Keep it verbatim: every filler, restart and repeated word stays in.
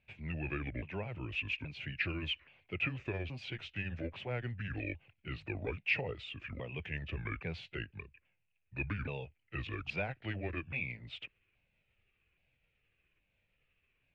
New available driver assistance features. The two thousand sixteen Volkswagen Beetle is the right choice if you are looking to make a statement. The Beetle is exactly what it means to